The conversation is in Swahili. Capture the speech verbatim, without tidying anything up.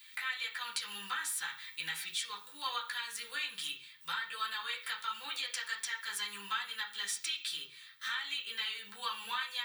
Serikali ya kaunti ya Mombasa inafichua kuwa wakazi wengi bado wanaweka pamoja takataka za nyumbani na plastiki, hali inayoibua mwanya